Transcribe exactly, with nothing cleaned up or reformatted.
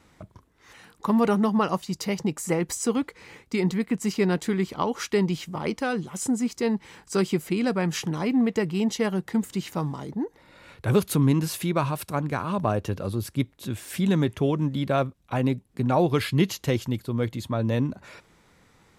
Kommen wir doch noch mal auf die Technik selbst zurück. Die entwickelt sich ja natürlich auch ständig weiter. Lassen sich denn solche Fehler beim Schneiden mit der Genschere künftig vermeiden? Da wird zumindest fieberhaft dran gearbeitet. Also es gibt viele Methoden, die da eine genauere Schnitttechnik, so möchte ich es mal nennen,